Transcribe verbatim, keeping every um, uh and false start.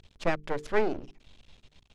Chapter three.